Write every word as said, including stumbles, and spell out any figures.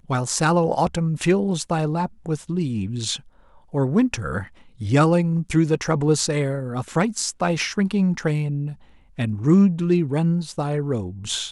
while sallow autumn fills thy lap with leaves, or winter, yelling through the troublous air, affrights thy shrinking train, and rudely rends thy robes.